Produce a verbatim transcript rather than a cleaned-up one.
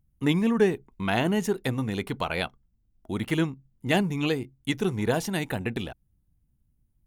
നിങ്ങളുടെ മാനേജർ എന്ന നിലയ്ക്ക് പറയാം, ഒരിക്കലും ഞാൻ നിങ്ങളെ ഇത്ര നിരാശനായി കണ്ടിട്ടില്ല.